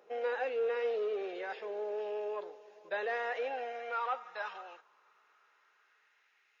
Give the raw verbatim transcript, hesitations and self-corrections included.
أن لن يحور بلى إن ربه